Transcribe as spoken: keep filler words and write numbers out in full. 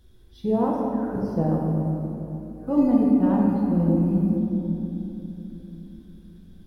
She asked herself, how many times do I need?